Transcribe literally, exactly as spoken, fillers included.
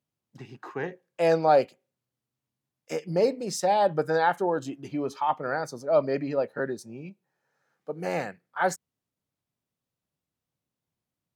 Did he quit? And, like, it made me sad, but then afterwards he was hopping around, so I was like, oh, maybe he, like, hurt his knee. But, man, I